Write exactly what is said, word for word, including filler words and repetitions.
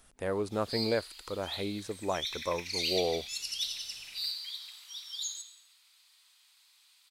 There was nothing left but a haze of light above the wall.